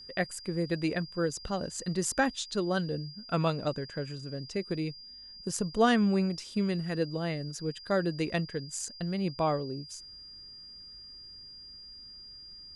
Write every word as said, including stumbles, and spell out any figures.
excavated the emperor's palace and dispatched to London, among other treasures of antiquity, the sublime winged human-headed lions which guarded the entrance and many bas-reliefs.